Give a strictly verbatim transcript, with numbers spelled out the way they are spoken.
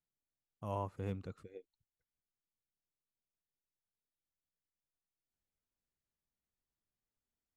اه فهمتك فهمت.